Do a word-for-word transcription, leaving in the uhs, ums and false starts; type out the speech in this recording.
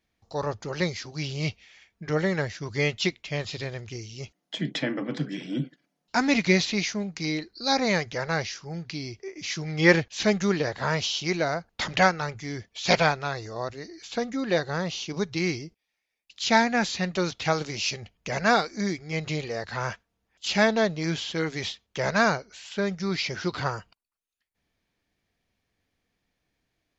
Koro drawling shugi, drawling na shugin chick ten sirenamgi. Chick ten babatugi. America shungi, Larian Gana shungi, shungir, Sanju Lagan Shila, Tamta Nangu, Seta Yori, Sanju Lagan Shibudi, China Central Television, Gana U Nyandi Lagan, China News Service, Gana Sanju Sheshukan.